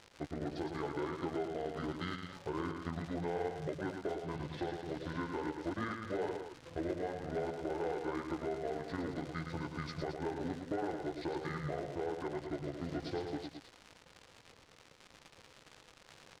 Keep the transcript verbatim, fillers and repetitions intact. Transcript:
महत्वाचा आहे त्याला मागे होती अरे खेडूतोना मफत पाकને નુકસાન પહોંચે છે ત્યારે ફરી એકવાર હવામાન વિભાગ દ્વારા આગાહી કરવામાં આવી છે ઓગણત્રીસ અને ત્રીસ માસના રોજ પણ વરસાદી માવઠા તેમજ કમોસમી વરસાદ